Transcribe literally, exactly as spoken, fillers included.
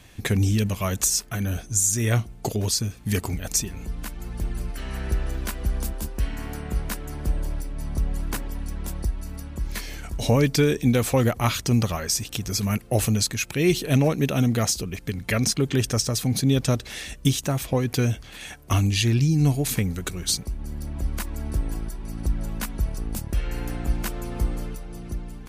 können hier bereits eine sehr große Wirkung erzielen. Heute in der Folge achtunddreißig geht es um ein offenes Gespräch, erneut mit einem Gast, und ich bin ganz glücklich, dass das funktioniert hat. Ich darf heute Angeline Ruffing begrüßen.